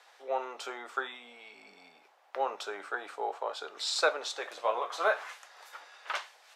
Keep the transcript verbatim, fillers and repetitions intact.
one, two, three, one, two, three, four, five, six, seven stickers by the looks of it.